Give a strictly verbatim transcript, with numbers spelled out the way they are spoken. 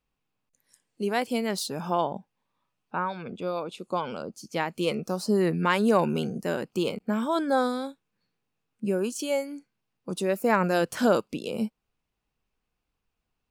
礼拜天的时候，反正我们就去逛了几家店，都是蛮有名的店。然后呢，有一间我觉得非常的特别，